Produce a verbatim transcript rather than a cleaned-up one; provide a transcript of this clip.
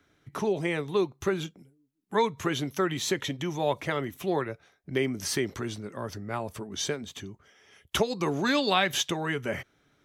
Cool Hand Luke, prison, Road Prison thirty-six in Duval County, Florida, the name of the same prison that Arthur Malafert was sentenced to, told the real-life story of the